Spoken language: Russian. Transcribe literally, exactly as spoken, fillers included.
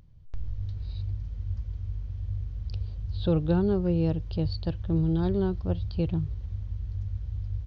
сурганова и оркестр коммунальная квартира